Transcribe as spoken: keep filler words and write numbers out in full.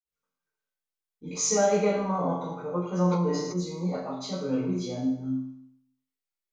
Il sert également en tant que représentant des États-Unis à partir de la Louisiane.